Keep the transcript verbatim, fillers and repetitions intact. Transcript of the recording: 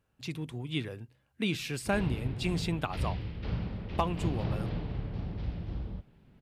基督徒一人历时三年精心打造，帮助我们